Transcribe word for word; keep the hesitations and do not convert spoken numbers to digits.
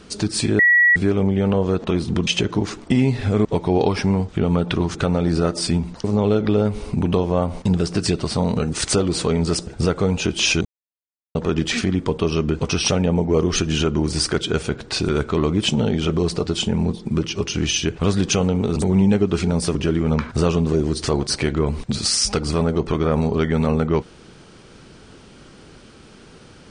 Inwestycje wielomilionowe to jest budowa ścieków i około ośmiu kilometrów kanalizacji. Równolegle budowa, inwestycje to są w celu swoim zakończyć, można powiedzieć, chwili po to, żeby oczyszczalnia mogła ruszyć, żeby uzyskać efekt ekologiczny i żeby ostatecznie móc być oczywiście rozliczonym z unijnego dofinansowania. Udzielił nam Zarząd Województwa Łódzkiego z tak zwanego programu regionalnego.